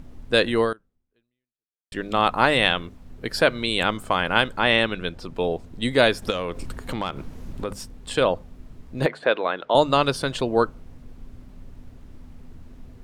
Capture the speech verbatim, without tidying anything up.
that you're you're not. I am. Except me, I'm fine. I'm I am invincible. You guys though, come on. Let's chill. Next headline. All non-essential work